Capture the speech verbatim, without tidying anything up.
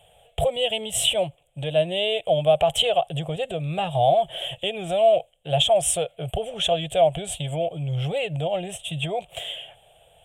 Première émission de l'année, on va partir du côté de Maran et nous avons la chance pour vous, chers auditeurs, en plus, ils vont nous jouer dans les studios.